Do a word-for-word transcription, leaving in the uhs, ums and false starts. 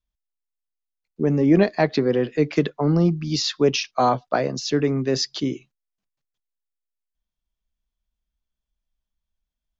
When the unit activated, it could only be switched off by inserting this key.